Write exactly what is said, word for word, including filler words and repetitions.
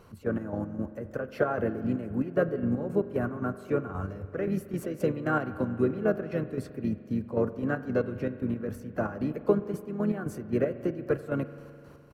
Convenzione ONU e tracciare le linee guida del nuovo piano nazionale. Previsti sei seminari con duemilatrecento iscritti, coordinati da docenti universitari e con testimonianze dirette di persone